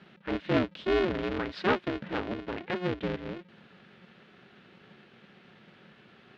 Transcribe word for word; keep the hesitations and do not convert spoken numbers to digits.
I feel keenly myself impelled by every duty